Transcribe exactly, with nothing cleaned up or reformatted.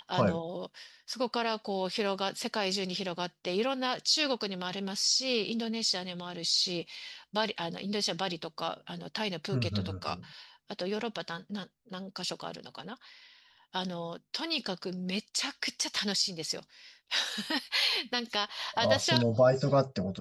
あはい。の、そこからこう広が、世界中に広がって、いろんな中国にもありますし、インドネシアにもあるし、バリ、あの、インドネシア・バリとか、あの、タイのプーケッうん、うん、うん、うトとか、ん。あとヨーロッパ何、何何箇所かあるのかな。あの、とにかくめちゃくちゃ楽しいんですよ。なんか、あ、私は、そのバイトがってこと